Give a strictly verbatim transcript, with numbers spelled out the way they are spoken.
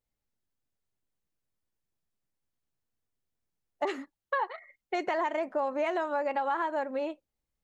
Si te la recomiendo porque no vas a dormir.